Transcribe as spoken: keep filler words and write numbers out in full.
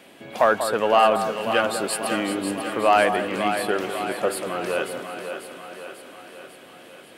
parts have allowed Genesis to provide a unique service to the customer that